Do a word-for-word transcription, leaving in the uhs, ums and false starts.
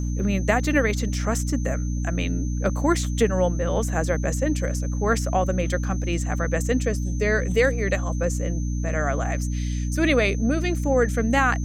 I mean, that generation trusted them. I mean, of course, General Mills has our best interests. Of course, all the major companies have our best interests. They're they're here to help us and better our lives. So anyway, moving forward from that,